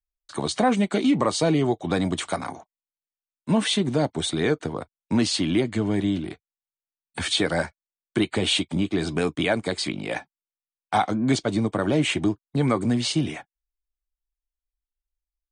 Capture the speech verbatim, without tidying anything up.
стражника и бросали его куда-нибудь в канаву. Но всегда после этого на селе говорили: «Вчера приказчик Никлес был пьян, как свинья, а господин управляющий был немного навеселе».